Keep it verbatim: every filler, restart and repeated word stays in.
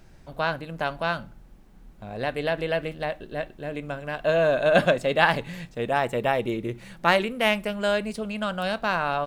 กว้างที่ลืมตากว้างแลบลิ้นแลบลิ้นแลบลิ้นแล้วแล้วลิ้นบางนะเออเออใช้ได้ใช้ได้ใช้ได้ดีดีไปลิ้นแดงจังเลยนี่ช่วงนี้นอนน้อยหรือเปล่า